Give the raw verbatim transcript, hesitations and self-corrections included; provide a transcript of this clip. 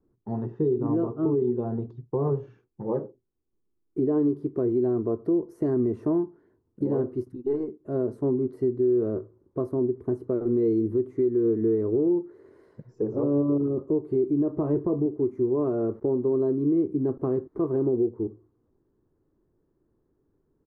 En effet, il a il un a bateau un... et il a un équipage. Ouais. Il a un équipage, il a un bateau, c'est un méchant, il a un Ouais. pistolet. Euh, son but, c'est de. Euh, pas son but principal, mais il veut tuer le, le héros. C'est ça. Euh, ok, il n'apparaît pas beaucoup, tu vois. Euh, pendant l'animé, il n'apparaît pas vraiment beaucoup.